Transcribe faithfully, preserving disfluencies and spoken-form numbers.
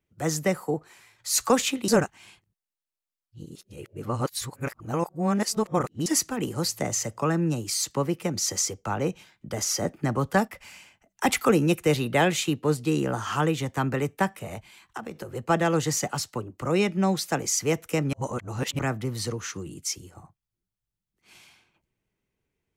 bezdechu, skočili zora. Jítěj pivo, cukr, meloků, nesdopor. Více spalí hosté se kolem něj s povykem sesypali, deset nebo tak, ačkoliv někteří další později lhali, že tam byli také, aby to vypadalo, že se aspoň pro jednou stali svědkem něho pravdy vzrušujícího.